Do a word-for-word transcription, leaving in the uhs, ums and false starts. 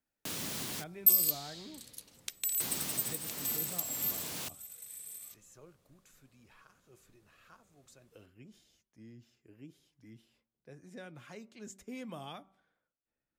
Ich kann dir nur sagen, das hättest du besser auch mal gemacht. Das soll gut für die Haare, für den Haarwuchs sein. Richtig, richtig. Das ist ja ein heikles Thema.